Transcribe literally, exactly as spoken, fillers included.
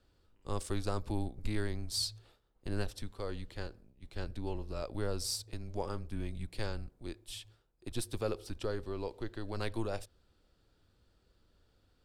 Uh, for example, gearings in an F two car, you can't you can't do all of that. Whereas in what I'm doing, you can, which it just develops the driver a lot quicker. When I go to F